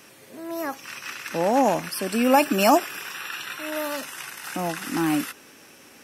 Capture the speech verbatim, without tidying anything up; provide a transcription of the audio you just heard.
Milk. Oh, so do you like milk? Milk. Oh my.